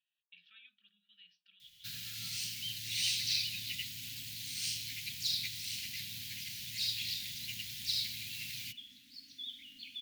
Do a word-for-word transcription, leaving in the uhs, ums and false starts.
El fallo produjo destrozos.